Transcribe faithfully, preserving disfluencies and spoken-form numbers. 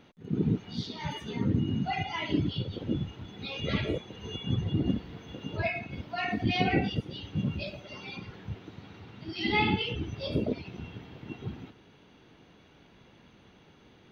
She asked him, "What are you eating?" "An ice cream." What, what flavor is it?" "It's banana." "Do you like it?" "Yes, I do."